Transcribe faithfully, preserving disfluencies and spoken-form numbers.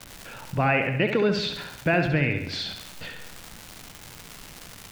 by Nicholas Basmanes.